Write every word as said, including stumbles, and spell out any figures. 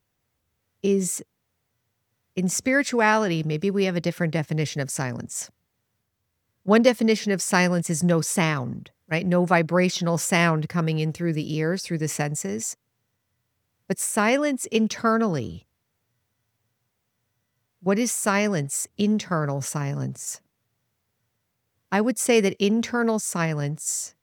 is in spirituality, maybe we have a different definition of silence. One definition of silence is no sound, right? No vibrational sound coming in through the ears, through the senses. But silence internally. What is silence? Internal silence. I would say that internal silence